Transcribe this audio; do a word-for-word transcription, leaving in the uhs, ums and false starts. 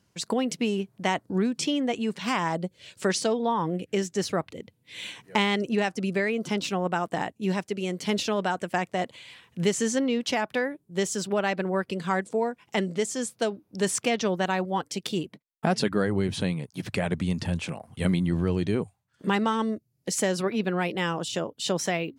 There's going to be that routine that you've had for so long is disrupted. Yep. And you have to be very intentional about that. You have to be intentional about the fact that this is a new chapter. This is what I've been working hard for. And this is the, the schedule that I want to keep. That's a great way of saying it. You've got to be intentional. I mean, you really do. My mom says, or even right now, she'll she'll say,